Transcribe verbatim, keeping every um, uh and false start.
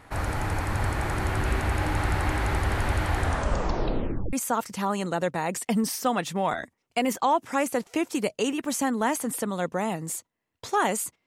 Soft Italian leather bags, and so much more. And is all priced at fifty to eighty percent less than similar brands. Plus,